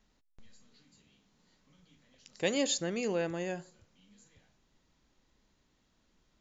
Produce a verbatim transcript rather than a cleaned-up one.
конечно милая моя